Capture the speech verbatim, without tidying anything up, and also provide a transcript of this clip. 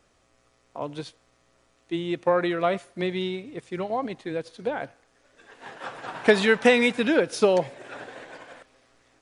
I'll just be a part of your life. Maybe if you don't want me to, that's too bad. Because you're paying me to do it. So